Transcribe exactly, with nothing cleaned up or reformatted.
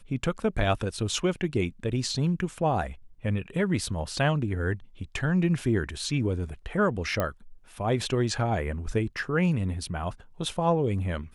He took the path at so swift a gait that he seemed to fly, and at every small sound he heard, he turned in fear to see whether the terrible shark, five stories high and with a train in his mouth, was following him.